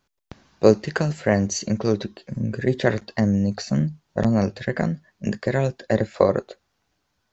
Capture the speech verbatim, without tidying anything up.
Political friends including Richard M. Nixon, Ronald Reagan, and Gerald R. Ford.